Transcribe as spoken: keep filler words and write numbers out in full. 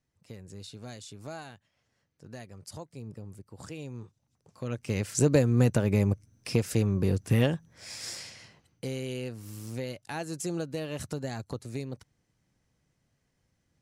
כן, זה ישיבה, ישיבה, אתה יודע, גם צחוקים, גם ויכוחים, כל הכיף. זה באמת הרגעים הכיפים ביותר. ואז יוצאים לדרך, אתה יודע, כותבים